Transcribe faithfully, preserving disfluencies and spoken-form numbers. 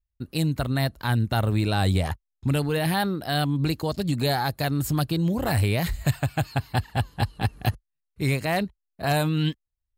internet antar wilayah. Mudah-mudahan um, beli kuota juga akan semakin murah ya. Iya kan? Um,